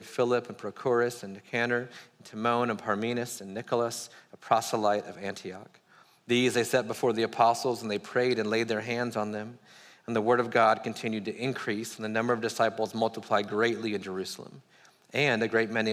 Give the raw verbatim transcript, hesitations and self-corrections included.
Philip and Prochorus and Nicanor, and Timon and Parmenas and Nicholas, a proselyte of Antioch. These they set before the apostles, and they prayed and laid their hands on them. And the word of God continued to increase, and the number of disciples multiplied greatly in Jerusalem. And a great many